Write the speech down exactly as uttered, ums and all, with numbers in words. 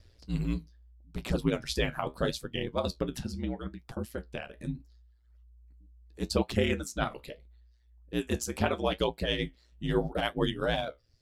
mm-hmm. because we understand how Christ forgave us, but it doesn't mean we're going to be perfect at it. And it's okay and it's not okay. It, it's the kind of like, okay, you're at where you're at,